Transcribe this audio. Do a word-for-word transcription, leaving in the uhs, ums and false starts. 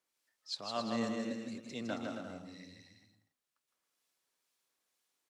Swamin iti namine.